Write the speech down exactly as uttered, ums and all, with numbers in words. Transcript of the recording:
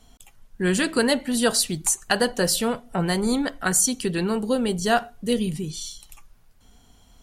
Le jeu connaît plusieurs suites, adaptations en anime ainsi que de nombreux médias dérivés.